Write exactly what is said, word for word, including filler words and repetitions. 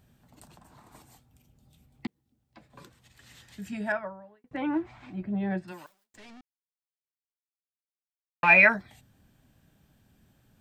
If you have a rolly thing, you can use the rolly thing. Wire.